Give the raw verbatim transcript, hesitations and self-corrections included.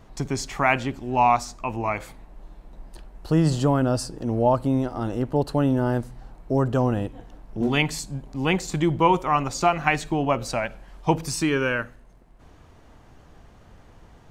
to this tragic loss of life. Please join us in walking on April twenty-ninth or donate. Links, links to do both are on the Sutton High School website. Hope to see you there.